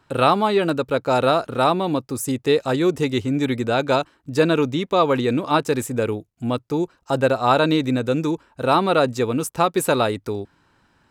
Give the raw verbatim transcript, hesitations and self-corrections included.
ರಾಮಾಯಣದ ಪ್ರಕಾರ, ರಾಮ ಮತ್ತು ಸೀತೆ ಅಯೋಧ್ಯೆಗೆ ಹಿಂದಿರುಗಿದಾಗ, ಜನರು ದೀಪಾವಳಿಯನ್ನು ಆಚರಿಸಿದರು ಮತ್ತು ಅದರ ಆರನೇ ದಿನದಂದು ರಾಮರಾಜ್ಯವನ್ನು ಸ್ಥಾಪಿಸಲಾಯಿತು.